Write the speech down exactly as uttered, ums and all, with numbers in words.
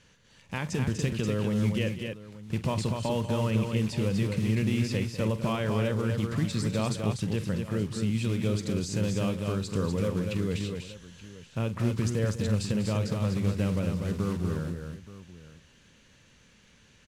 Acts in particular, when you get the Apostle Paul going into a new community, say Philippi or whatever, he preaches the gospel to different groups. He usually goes to the synagogue first or whatever Jewish uh, group is there. If there's no synagogue, sometimes he goes down by the river.